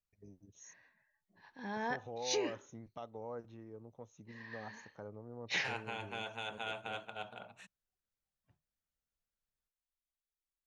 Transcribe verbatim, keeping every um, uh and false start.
Mas Ah, forró, tchiu. assim, pagode, eu não consigo. Nossa, cara, eu não me mantenho em ambiente que toca forró.